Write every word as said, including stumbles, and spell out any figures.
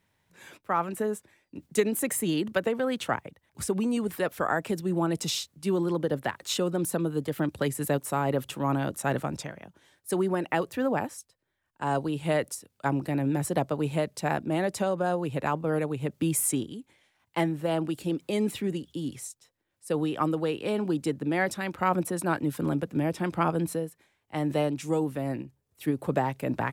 provinces didn't succeed, but they really tried. So we knew that for our kids, we wanted to sh- do a little bit of that, show them some of the different places outside of Toronto, outside of Ontario. So we went out through the West. Uh, we hit, I'm going to mess it up, but we hit uh, Manitoba, we hit Alberta, we hit B C, and then we came in through the East. So we, on the way in, we did the Maritime provinces, not Newfoundland, but the Maritime provinces, and then drove in through Quebec and back